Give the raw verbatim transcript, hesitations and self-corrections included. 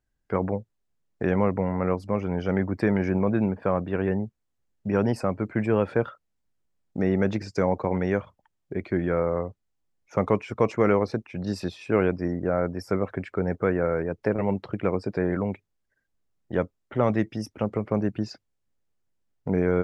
Super bon. Et moi, bon, malheureusement, je n'ai jamais goûté, mais je lui ai demandé de me faire un biryani. Biryani, c'est un peu plus dur à faire, mais il m'a dit que c'était encore meilleur. Et qu'il y a. Enfin, quand tu, quand tu vois la recette, tu te dis, c'est sûr, il y a des, il y a des saveurs que tu connais pas. Il y a, il y a tellement de trucs, la recette, elle est longue. Il y a plein d'épices, plein, plein, plein d'épices. Mais euh,